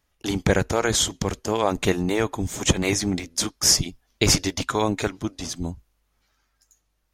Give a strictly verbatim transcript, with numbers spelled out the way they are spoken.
L'imperatore supportò anche il neo-confucianesimo di Zhuxi e si dedicò anche al buddismo.